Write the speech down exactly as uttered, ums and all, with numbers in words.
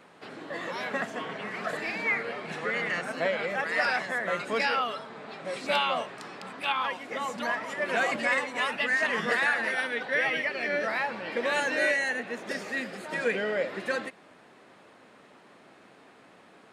Hey, hey, hey, push it. Hey, go. Go. No, don't. No, you can't. You gotta grab it. Grab it. Yeah, you gotta grab it. Come on, man. Just, just, just do it. Just do it. Just don't